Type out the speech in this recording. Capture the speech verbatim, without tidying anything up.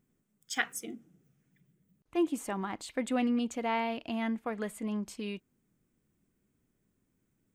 Chat soon. Thank you so much for joining me today and for listening to